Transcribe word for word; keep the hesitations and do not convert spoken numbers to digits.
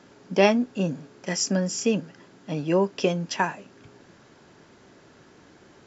Dan Ying Desmond Sim and Yeo Kian Chai